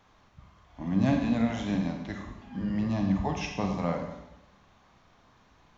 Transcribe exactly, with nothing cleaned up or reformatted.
У меня день рождения, ты меня не хочешь поздравить?